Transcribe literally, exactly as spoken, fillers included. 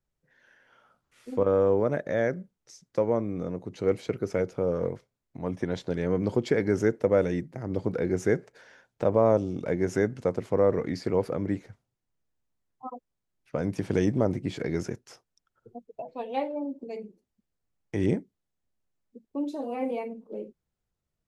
ف وانا قاعد، طبعا انا كنت شغال في شركه ساعتها مالتي ناشونال، يعني ما بناخدش اجازات تبع العيد، احنا بناخد اجازات تبع الاجازات بتاعه الفرع الرئيسي اللي هو في امريكا. فانت في العيد ما عندكيش اجازات. بتبقى شغال يعني في العيد؟ ايه؟ بتكون شغال يعني في العيد؟